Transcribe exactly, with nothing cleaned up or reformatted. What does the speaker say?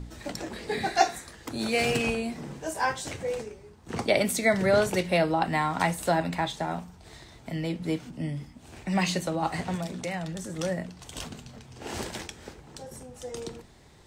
Yay. That's actually crazy. Yeah, Instagram Reels, they pay a lot now. I still haven't cashed out. And they, they mm, my shit's a lot. I'm like, damn, this is lit. That's insane.